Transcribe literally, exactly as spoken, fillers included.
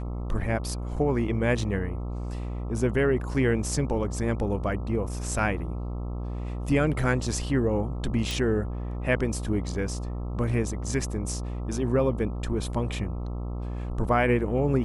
perhaps wholly imaginary, is a very clear and simple example of ideal society. The unconscious hero, to be sure, happens to exist, but his existence is irrelevant to his function, provided only